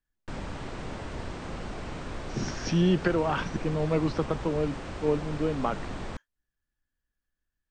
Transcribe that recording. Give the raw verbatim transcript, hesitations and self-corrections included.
Sí, pero ah, es que no me gusta tanto el, todo el mundo de Mac.